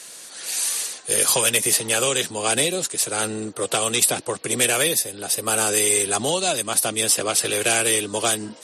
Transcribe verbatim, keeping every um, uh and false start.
eh, jóvenes diseñadores moganeros que serán protagonistas por primera vez en la Semana de la Moda. Además también se va a celebrar el Mogan